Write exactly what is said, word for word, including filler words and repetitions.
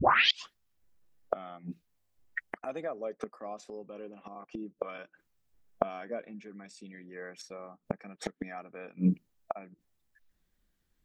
Um, I think I liked lacrosse a little better than hockey, but uh, I got injured my senior year, so that kind of took me out of it. And I